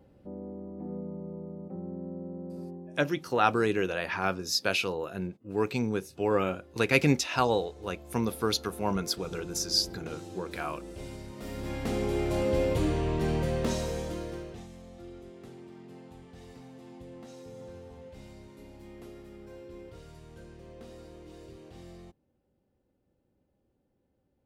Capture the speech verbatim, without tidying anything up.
Every collaborator that I have is special, and working with Bora, like I can tell like from the first performance whether this is gonna work out.